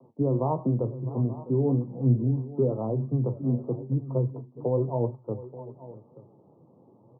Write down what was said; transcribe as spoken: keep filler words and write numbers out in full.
Wir erwarten, dass die Kommission, um dies zu erreichen, das Initiativrecht voll ausschöpft.